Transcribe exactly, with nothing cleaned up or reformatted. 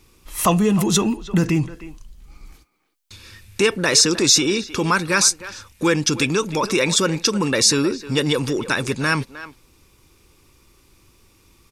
Phóng viên Vũ Dũng đưa tin. Tiếp đại sứ Thụy Sĩ Thomas Gass, quyền Chủ tịch nước Võ Thị Ánh Xuân chúc mừng đại sứ nhận nhiệm vụ tại Việt Nam.